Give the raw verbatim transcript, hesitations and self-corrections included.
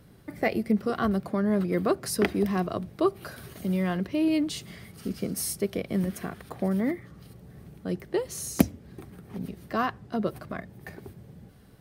that you can put on the corner of your book. So if you have a book and you're on a page, you can stick it in the top corner like this, and you've got a bookmark.